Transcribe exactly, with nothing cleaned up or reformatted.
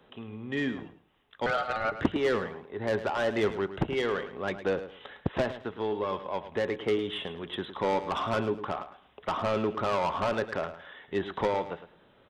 new or repairing. It has the idea of repairing, like the festival of, of dedication, which is called the Hanukkah. The Hanukkah or Hanukkah is called the